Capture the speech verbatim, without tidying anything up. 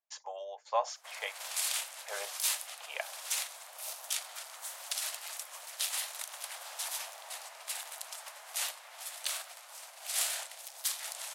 small flask-shaped pyramid here.